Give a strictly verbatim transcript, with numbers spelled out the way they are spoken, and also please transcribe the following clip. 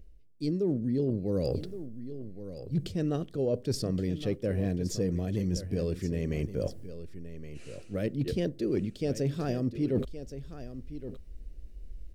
In the real world, in the real world, you cannot go up to somebody and shake their hand and say, "My name is Bill," if your name ain't Bill. Bill, if your name ain't Bill, right? You yep. can't do it. You can't right. say, "Hi, I'm Peter." You can't say, "Hi, I'm Peter."